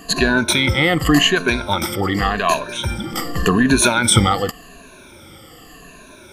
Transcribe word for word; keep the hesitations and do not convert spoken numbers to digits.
guarantee and free shipping on forty-nine dollars. The redesigned swim outlet